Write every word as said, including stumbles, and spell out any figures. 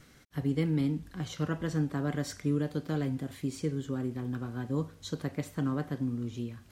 Evidentment, això representava reescriure tota la interfície d'usuari del navegador sota aquesta nova tecnologia.